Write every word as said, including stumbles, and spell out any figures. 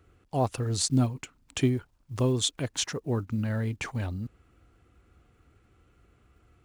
Author's note to Those Extraordinary Twins.